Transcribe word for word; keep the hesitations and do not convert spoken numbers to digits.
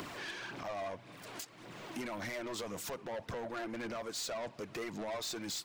uh, you know, handles of the football program in and of itself, but Dave Lawson is